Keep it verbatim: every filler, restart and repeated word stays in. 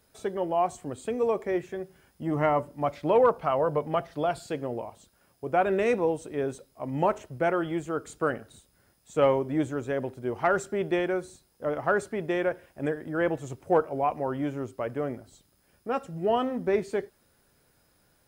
Signal loss from a single location, you have much lower power but much less signal loss. What that enables is a much better user experience. So the user is able to do higher speed, datas, uh, higher speed data, and you're able to support a lot more users by doing this. And that's one basic